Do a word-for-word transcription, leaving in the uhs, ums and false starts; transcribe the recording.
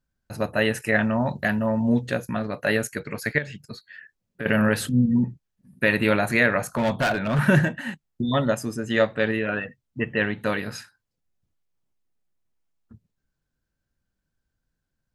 las batallas que ganó, ganó muchas más batallas que otros ejércitos, pero en resumen, perdió las guerras como tal, ¿no? Con la sucesiva pérdida de, de territorios.